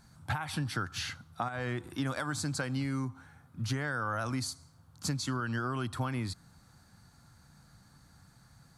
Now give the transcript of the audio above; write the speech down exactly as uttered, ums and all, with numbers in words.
Passion Church. I, you know, ever since I knew Jer, or at least since you were in your early twenties,